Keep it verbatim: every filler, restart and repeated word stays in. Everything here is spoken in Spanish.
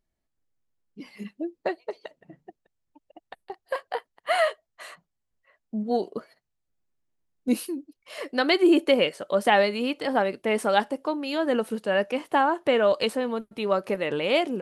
Bu No me dijiste eso, o sea, me dijiste, o sea, te desahogaste conmigo de lo frustrada que estabas, pero eso me motivó a querer leerlo.